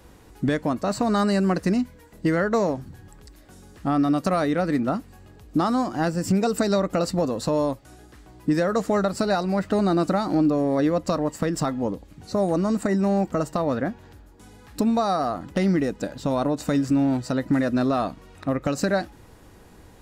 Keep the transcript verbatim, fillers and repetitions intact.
ಬೇಕು ಅಂತ. ಸೊ ನಾನು ಏನು ಮಾಡ್ತೀನಿ, ಇವೆರಡು ನನ್ನ ಹತ್ರ ಇರೋದ್ರಿಂದ ನಾನು ಆ್ಯಸ್ ಎ ಸಿಂಗಲ್ ಫೈಲ್ ಅವ್ರಿಗೆ ಕಳಿಸ್ಬೋದು. ಸೊ ಇದೆರಡು ಫೋಲ್ಡರ್ಸಲ್ಲಿ ಆಲ್ಮೋಸ್ಟು ನನ್ನ ಹತ್ರ ಒಂದು ಐವತ್ತು ಅರವತ್ತು ಫೈಲ್ಸ್ ಆಗ್ಬೋದು. ಸೊ ಒಂದೊಂದು ಫೈಲ್ನೂ ಕಳಿಸ್ತಾ ಹೋದರೆ ತುಂಬ ಟೈಮ್ ಹಿಡಿಯುತ್ತೆ. ಸೊ ಅರವತ್ತು ಫೈಲ್ಸ್ನೂ ಸೆಲೆಕ್ಟ್ ಮಾಡಿ ಅದನ್ನೆಲ್ಲ ಅವ್ರು ಕಳಿಸಿದ್ರೆ